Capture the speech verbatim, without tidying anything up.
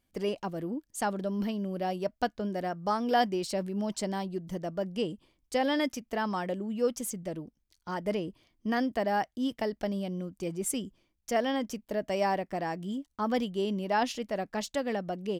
ತ್ರೆ ಅವರು ಸಾವಿರದ ಒಂಬೈನೂರ ಎಪ್ಪತ್ತೊಂದರ ಬಾಂಗ್ಲಾದೇಶ ವಿಮೋಚನಾ ಯುದ್ಧದ ಬಗ್ಗೆ ಚಲನಚಿತ್ರ ಮಾಡಲು ಯೋಚಿಸಿದ್ದರು, ಆದರೆ ನಂತರ ಈ ಕಲ್ಪನೆಯನ್ನು ತ್ಯಜಿಸಿ, ಚಲನಚಿತ್ರ ತಯಾರಕರಾಗಿ ಅವರಿಗೆ ನಿರಾಶ್ರಿತರ ಕಷ್ಟಗಳ ಬಗ್ಗೆ